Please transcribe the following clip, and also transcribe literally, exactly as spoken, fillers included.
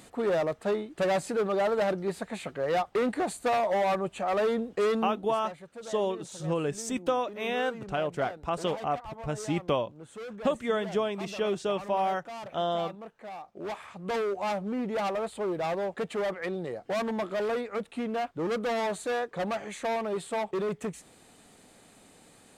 ku yeelatay tagaasida magaalada Hargeysa ka shaqeeya inkasta oo aanu jeclayn in agua sol solicito and the title track Paso a Pasito. Hope you're enjoying the show so far. Um wax dow ah media laga soo yiraahdo ka jawaab celinaya waanu maqalay codkiina dawladda hoose kama xishoonayso inay